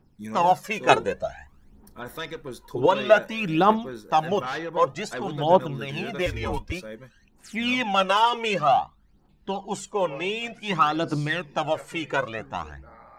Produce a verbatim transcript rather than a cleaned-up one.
तौफी कर देता है। वल्लती लम तमुत, और जिसको मौत नहीं देनी होती, फी मनामिहा, तो उसको नींद की हालत में तवफ़ी कर लेता है।